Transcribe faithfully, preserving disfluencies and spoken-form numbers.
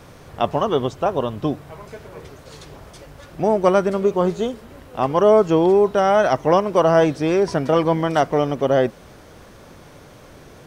आपण व्यवस्था करंतु मु गला दिन भी कही आमर जोटा आकलन कराई सेंट्रल गवर्नमेंट आकलन कराई